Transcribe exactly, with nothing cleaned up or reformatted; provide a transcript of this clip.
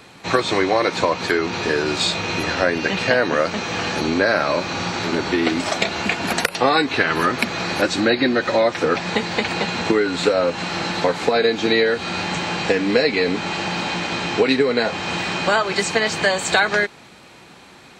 The person we want to talk to is behind the camera, and now going to be on camera. That's Megan MacArthur, who is uh, our flight engineer. And Megan, what are you doing now? Well, we just finished the starboard